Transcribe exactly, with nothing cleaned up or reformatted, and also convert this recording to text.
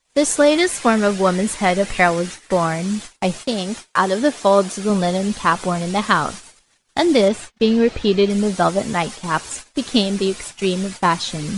This latest form of woman's head apparel was born, I think, out of the folds of the linen cap worn in the house, and this, being repeated in the velvet nightcaps, became the extreme of fashion.